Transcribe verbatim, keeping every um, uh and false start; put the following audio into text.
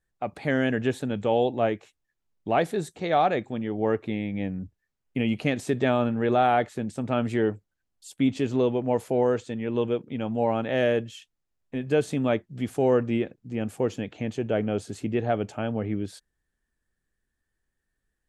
a parent or just an adult, like life is chaotic when you're working, and, you know, you can't sit down and relax. And sometimes your speech is a little bit more forced and you're a little bit, you know, more on edge. And it does seem like before the, the unfortunate cancer diagnosis, he did have a time where he was